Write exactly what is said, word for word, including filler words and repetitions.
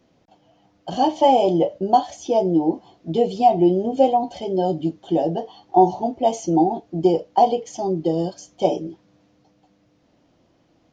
Rafael Marciano devient le nouvel entraîneur du club en remplacement de Alexander Stein.